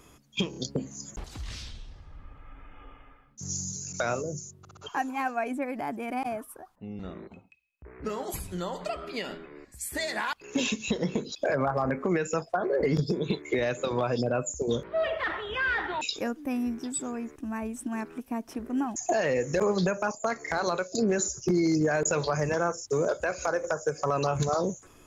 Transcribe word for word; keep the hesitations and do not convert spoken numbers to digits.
Fala. A minha voz verdadeira é essa. Não. Não, não, tropinha. Será? É, mas lá no começo eu falei que essa voz não era sua. Muito afiado! Eu tenho dezoito, mas não é aplicativo, não. É, deu, deu pra sacar lá no começo que essa voz não era sua. Até falei pra você falar normal.